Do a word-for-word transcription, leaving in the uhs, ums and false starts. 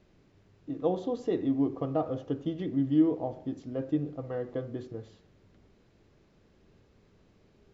it also said it would conduct a strategic review of its Latin American business